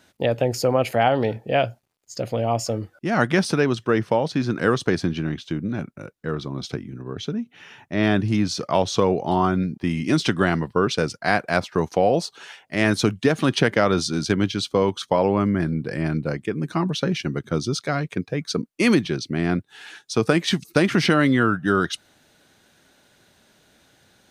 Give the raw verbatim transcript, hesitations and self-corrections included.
Yeah, thanks so much for having me. Yeah, it's definitely awesome. Yeah, our guest today was Bray Falls. He's an aerospace engineering student at uh, Arizona State University. And he's also on the Instagramiverse as at Astro Falls. And so definitely check out his, his images, folks. Follow him and and uh, get in the conversation, because this guy can take some images, man. So thanks, thanks for sharing your your experience.